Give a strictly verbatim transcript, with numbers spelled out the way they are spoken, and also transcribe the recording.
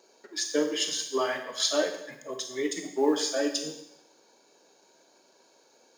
It establishes line of sight and automatic bore sighting